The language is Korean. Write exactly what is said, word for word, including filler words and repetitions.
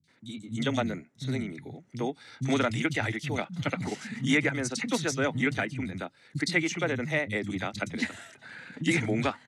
인정받는 음. 선생님이고 또 부모들한테 이렇게 아이를 키워라 라고 이 얘기하면서 책도 쓰셨어요. 이렇게 아이 키우면 된다. 그 책이 출간되던 해에 둘이 다 자퇴를 했다. 이게 뭔가